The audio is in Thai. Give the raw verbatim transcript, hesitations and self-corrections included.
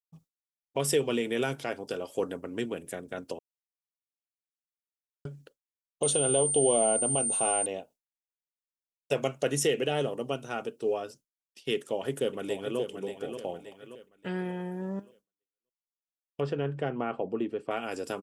เพราะเซลล์มะเร็งในร่างกายของแต่ละคนเนี่ยมันไม่เหมือนกันการต่อเพราะฉะนั้นแล้วตัวน้ำมันทาเนี่ยแต่มันปฏิเสธไม่ได้หรอกน้ำมันทาเป็นตัวเหตุก่อให้เกิดมะเร็งและโรคถุงลมโป่งพองอืมเพราะฉะนั้นการมาของบุหรี่ไฟฟ้าอาจจะท